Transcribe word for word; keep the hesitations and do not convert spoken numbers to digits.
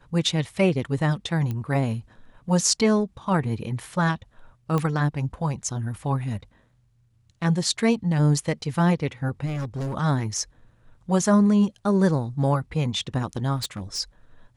which had faded without turning gray, was still parted in flat, overlapping points on her forehead, and the straight nose that divided her pale blue eyes was only a little more pinched about the nostrils,